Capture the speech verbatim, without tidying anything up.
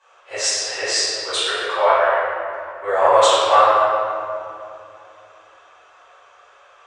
Hiss, hiss, whispered the choir. We're almost upon them.